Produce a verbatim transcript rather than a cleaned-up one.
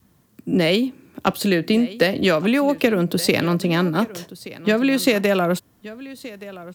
Nej, absolut inte. Jag vill ju åka runt och se någonting annat. Jag vill ju se delar av